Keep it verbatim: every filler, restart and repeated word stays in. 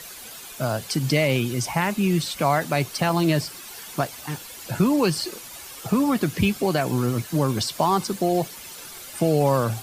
uh, today is have you start by telling us, like, who was, who were the people that were were responsible for